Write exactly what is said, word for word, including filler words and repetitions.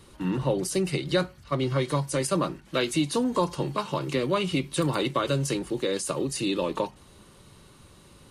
五號星期一，下面係國際新聞。嚟自中國同北韓嘅威脅將會喺拜登政府嘅首次內閣